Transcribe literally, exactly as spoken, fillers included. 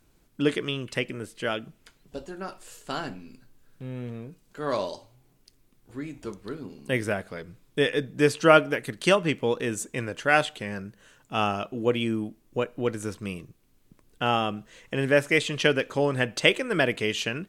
Look at me taking this drug. But they're not fun. Mm. Girl, read the room. Exactly. It, it, this drug that could kill people is in the trash can. Uh, what do you? What What does this mean? Um, an investigation showed that Colin had taken the medication